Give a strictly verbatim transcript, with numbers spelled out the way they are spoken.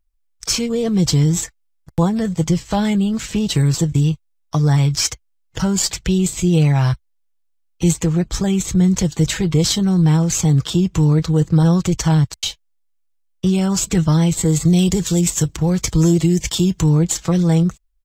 Two images. One of the defining features of the alleged post-P C era is the replacement of the traditional mouse and keyboard with multi-touch. E O S devices natively support Bluetooth keyboards for length,